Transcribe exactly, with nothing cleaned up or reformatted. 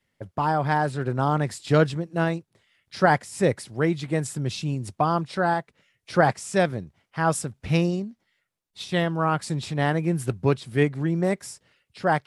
Biohazard and Onyx Judgment Night. Track six, Rage Against the Machine's Bomb Track. Track seven, House of Pain, Shamrocks and Shenanigans, the Butch Vig remix. Track